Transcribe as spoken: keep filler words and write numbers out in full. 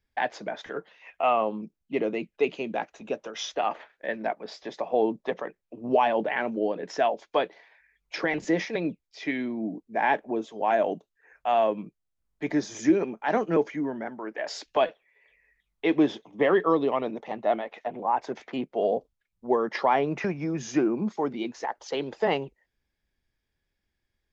that semester, um, you know, they, they came back to get their stuff, and that was just a whole different wild animal in itself. But transitioning to that was wild, um, because Zoom, I don't know if you remember this, but it was very early on in the pandemic, and lots of people were trying to use Zoom for the exact same thing,